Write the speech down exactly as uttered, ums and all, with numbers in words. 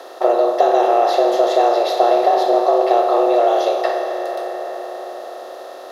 producte de relacions socials històriques, no com quelcom biològic.